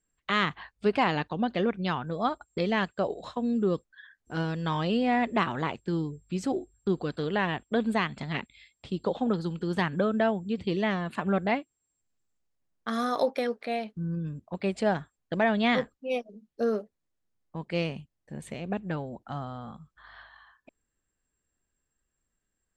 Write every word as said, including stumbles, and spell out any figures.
À, với cả là có một cái luật nhỏ nữa, đấy là cậu không được ờ, nói à, đảo lại từ. Ví dụ từ của tớ là đơn giản chẳng hạn, thì cậu không được dùng từ giản đơn đâu, như thế là phạm luật đấy. À, ok ok. Ừ, ok chưa? Tớ bắt đầu nha. Ok. Ừ. Ok, tớ sẽ bắt đầu ở